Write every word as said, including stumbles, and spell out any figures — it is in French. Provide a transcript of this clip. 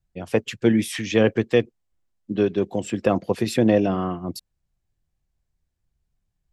Et en fait, tu peux lui suggérer peut-être de, de consulter un professionnel, un, un